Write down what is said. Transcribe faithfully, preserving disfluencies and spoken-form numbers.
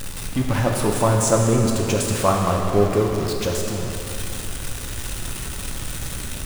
You perhaps will find some means to justify my poor guilt as Justine.